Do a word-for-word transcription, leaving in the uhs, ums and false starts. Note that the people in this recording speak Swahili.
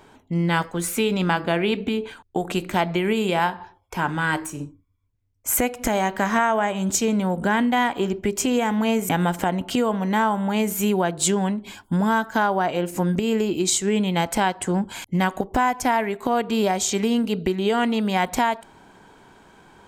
na kusini magharibi ukikadiria tamati. Sekta ya kahawa nchini Uganda ilipitia mwezi ya mafanikio mnao mwezi wa Juni mwaka wa elfu mbili ishirini na tatu na kupata rekodi ya shilingi bilioni mia tatu